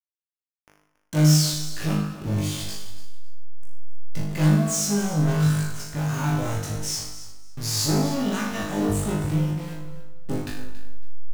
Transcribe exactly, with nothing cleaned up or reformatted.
Das klappt nicht. Die ganze Nacht gearbeitet, so lange aufgeblieben und